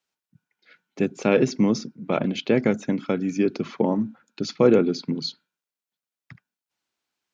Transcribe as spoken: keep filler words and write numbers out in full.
Der Zarismus war eine stärker zentralisierte Form des Feudalismus.